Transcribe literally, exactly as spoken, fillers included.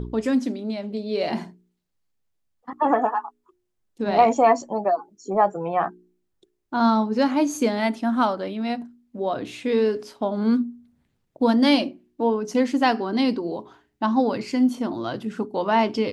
我争取明年毕业。对，那你现在是那个学校怎么样？嗯，我觉得还行哎，挺好的，因为我是从国内，我其实是在国内读，然后我申请了就是国外这